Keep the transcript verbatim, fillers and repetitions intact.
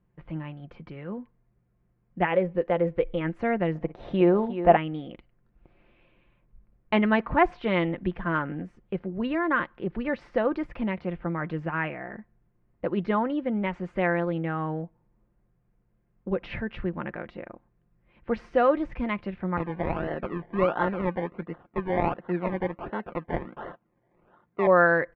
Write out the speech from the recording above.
the thing I need to do. That is the, that is the answer. That is the cue, cue that I need. And my question becomes, if we are not, if we are so disconnected from our desire that we don't even necessarily know what church we want to go to, if we're so disconnected from our desire that we feel unable to just figure out if we want to go to church events, or